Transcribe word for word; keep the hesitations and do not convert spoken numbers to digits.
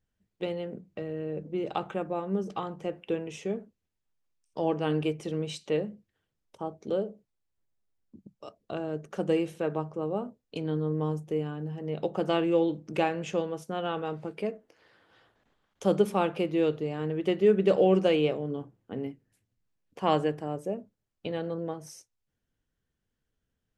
Benim e, bir akrabamız Antep dönüşü oradan getirmişti tatlı. E, kadayıf ve baklava inanılmazdı yani. Hani o kadar yol gelmiş olmasına rağmen paket tadı fark ediyordu yani. Bir de diyor bir de orada ye onu. Hani taze taze. İnanılmaz.